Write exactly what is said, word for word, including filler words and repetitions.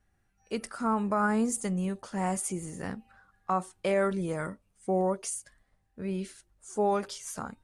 It combines the neoclassicism of earlier works with folk song.